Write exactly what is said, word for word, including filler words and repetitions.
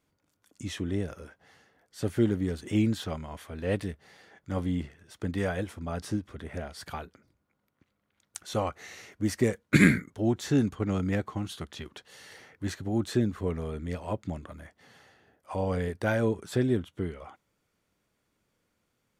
isolerede. Så føler vi os ensomme og forladte, når vi spenderer alt for meget tid på det her skrald. Så vi skal bruge tiden på noget mere konstruktivt. Vi skal bruge tiden på noget mere opmuntrende. Og øh, der er jo selvhjælpsbøger.